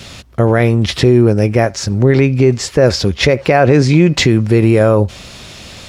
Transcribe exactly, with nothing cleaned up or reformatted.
arranged too, and they got some really good stuff. So check out his YouTube video.